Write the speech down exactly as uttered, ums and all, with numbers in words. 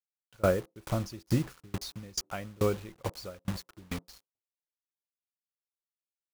Streit befand sich Siegfried zunächst eindeutig auf Seiten des Königs.